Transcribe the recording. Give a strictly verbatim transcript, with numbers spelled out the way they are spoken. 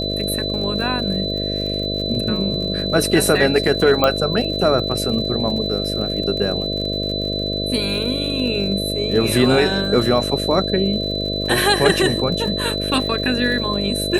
ter que se acomodar, né? Então, uhum. Mas fiquei sabendo certo. que a tua irmã também tava passando por uma mudança na vida dela. Sim, sim. Eu vi, ela... no, eu vi uma fofoca e... Conte-me, conte-me. Fofocas de irmãos.